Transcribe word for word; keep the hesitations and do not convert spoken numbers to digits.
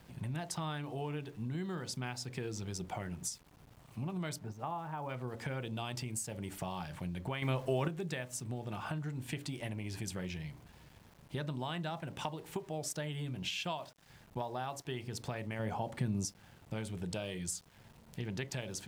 and in that time ordered numerous massacres of his opponents. One of the most bizarre, however, occurred in nineteen seventy-five, when Nguema ordered the deaths of more than one hundred fifty enemies of his regime. He had them lined up in a public football stadium and shot, while loudspeakers played Mary Hopkins' Those Were the Days. Even dictators